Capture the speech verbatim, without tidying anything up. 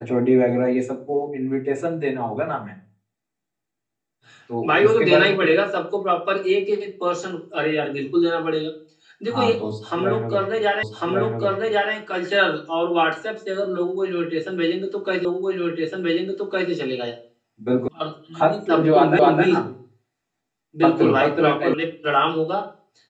HOD वगैरह ये सबको इनविटेशन देना होगा ना हमें, तो भाई वो तो देना ही पड़ेगा सबको प्रॉपर एक एक पर्सन। अरे यार बिल्कुल देना पड़ेगा। देखो हाँ, तो हम लोग करने जा रहे हैं हम लोग करने जा रहे हैं कल्चरल, और व्हाट्सएप से अगर लोगों को इनविटेशन भेजेंगे तो कैसे लोगों को इनविटेशन भेजेंगे तो कैसे चलेगा यार। बिल्कुल जो आता है ना बिल्कुल भाई, तो प्रणाम होगा